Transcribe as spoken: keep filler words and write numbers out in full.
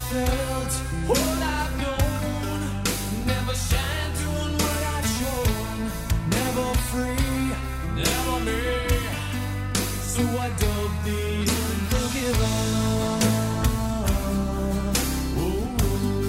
Felt what I've known, never shine doing what I've shown, never free, never me. So I dug the unforgiven.